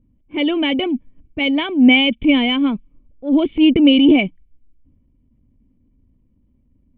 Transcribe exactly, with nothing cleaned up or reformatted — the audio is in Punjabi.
ਹੈਲੋ ਮੈਡਮ, ਪਹਿਲਾਂ ਮੈਂ ਇੱਥੇ ਆਇਆ ਹਾਂ। ਉਹ ਸੀਟ ਮੇਰੀ ਹੈ।